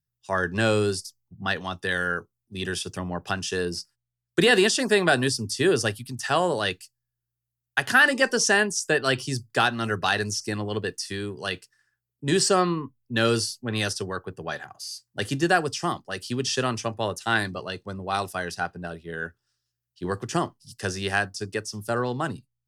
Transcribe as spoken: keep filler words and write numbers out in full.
hard-nosed, might want their leaders to throw more punches. But yeah, the interesting thing about Newsom too is like you can tell like I kind of get the sense that like he's gotten under Biden's skin a little bit too. Like Newsom knows when he has to work with the White House. Like he did that with Trump. Like he would shit on Trump all the time, but like when the wildfires happened out here, he worked with Trump because he had to get some federal money.